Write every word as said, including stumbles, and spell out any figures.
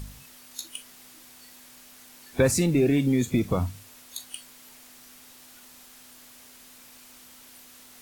Person they read newspaper.